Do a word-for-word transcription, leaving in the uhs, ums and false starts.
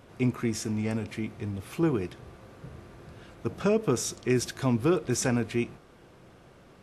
increase in the energy in the fluid. The purpose is to convert this energy